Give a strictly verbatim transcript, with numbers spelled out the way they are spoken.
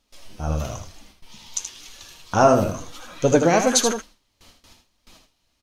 I don't know. I don't know. But the graphics were